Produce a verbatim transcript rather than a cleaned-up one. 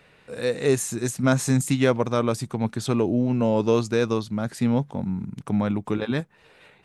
eh, es, es más sencillo abordarlo así como que solo uno o dos dedos máximo, con, como el ukulele.